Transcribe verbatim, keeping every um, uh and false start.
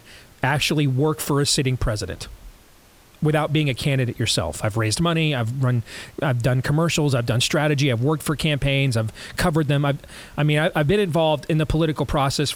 actually work for a sitting president without being a candidate yourself. I've raised money. I've run, I've done commercials. I've done strategy. I've worked for campaigns. I've covered them. I've, I mean, I, I've been involved in the political process